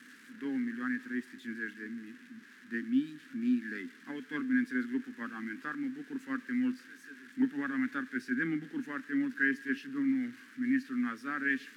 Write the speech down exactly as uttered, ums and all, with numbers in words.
două milioane trei sute cincizeci de mii lei. Autor, bineînțeles, grupul parlamentar. Mă bucur foarte mult, grupul parlamentar P S D, mă bucur foarte mult că este și domnul ministru Nazare și